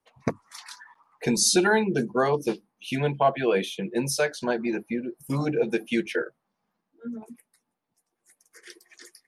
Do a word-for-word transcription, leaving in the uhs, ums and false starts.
Considering the growth of human population, insects might be the food of the future. Mm-hmm.